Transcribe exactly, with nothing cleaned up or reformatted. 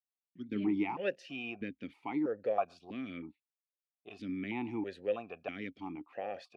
The reality that the fire of God's love is a man who is willing to die upon the cross to